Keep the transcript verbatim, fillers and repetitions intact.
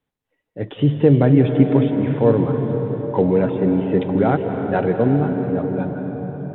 Existen varios tipos y formas, como la semicircular, la redonda y la plana.